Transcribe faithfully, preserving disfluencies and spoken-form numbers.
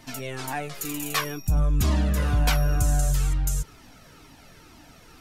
Getting hyphy in Pomona.